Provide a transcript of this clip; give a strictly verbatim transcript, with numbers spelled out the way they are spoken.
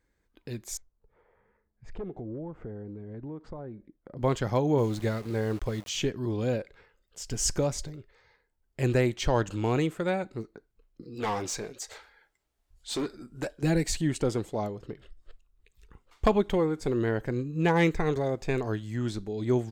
it's it's chemical warfare in there. It looks like a bunch of hobos got in there and played shit roulette. It's disgusting. And they charge money for that? Nonsense. So th- that excuse doesn't fly with me. Public toilets in America, nine times out of ten, are usable. You'll